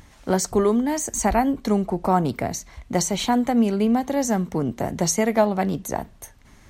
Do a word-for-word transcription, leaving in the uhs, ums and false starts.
Les columnes seran troncocòniques, de seixanta mil·límetres en punta, d'acer galvanitzat.